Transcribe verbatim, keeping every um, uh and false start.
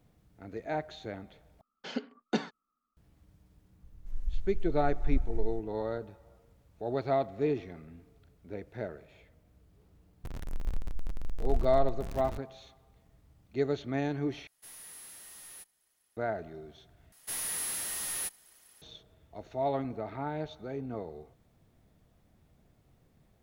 and the accent. Speak to thy people, O Lord, for without vision they perish. O God of the prophets, give us men who share values of following the highest they know.